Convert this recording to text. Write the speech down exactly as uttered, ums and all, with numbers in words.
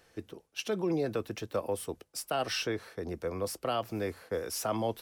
bytu. Szczególnie dotyczy to osób starszych, niepełnosprawnych, samotnych.